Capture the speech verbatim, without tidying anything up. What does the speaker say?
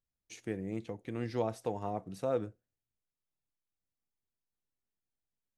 diferente, algo que não enjoasse tão rápido, sabe?